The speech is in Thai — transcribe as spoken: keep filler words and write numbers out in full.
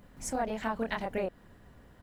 สวัสดีค่ะคุณอัธกฤษ